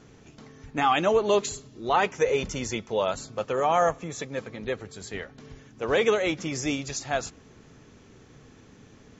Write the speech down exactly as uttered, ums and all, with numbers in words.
Now, I know it looks like the A T Z Plus, but there are a few significant differences here. The regular A T Z just has